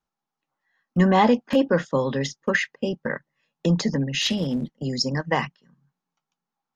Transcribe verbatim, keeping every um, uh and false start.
Pneumatic paper folders push paper into the machine using a vacuum.